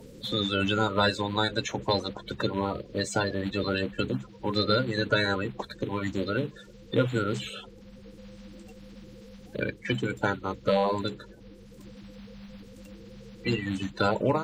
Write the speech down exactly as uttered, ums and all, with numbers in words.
Biliyorsunuz önceden Rise Online'da çok fazla kutu kırma vesaire videoları yapıyordum. Burada da yine dayanamayıp kutu kırma videoları yapıyoruz. Evet, kötü bir pendant daha aldık. Bir yüzük daha. Oran